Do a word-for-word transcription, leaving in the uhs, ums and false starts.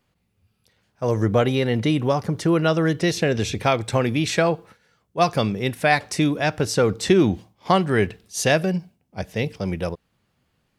Hello, everybody, and indeed, welcome to another edition of the Chicago Tony V Show. Welcome, in fact, to episode two hundred seven, I think. Let me double.